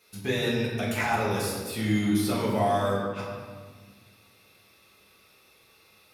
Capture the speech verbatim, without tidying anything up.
been a catalyst to some of our